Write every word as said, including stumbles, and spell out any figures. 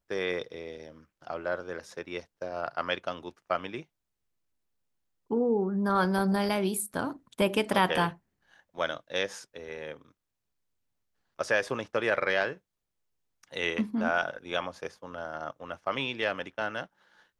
eh, hablar de la serie esta American Good Family. Uh, no, no, no la he visto. ¿De qué Ok. trata? Bueno, es, eh, o sea, es una historia real. Eh, Ujú. Está, digamos, es una, una familia americana